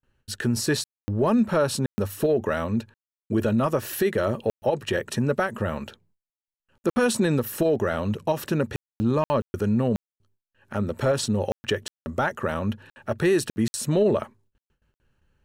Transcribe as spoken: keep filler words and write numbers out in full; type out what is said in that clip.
consist of one person in the foreground with another figure or object in the background. The person in the foreground often appears larger than normal, and the person or object in the background appears to be smaller.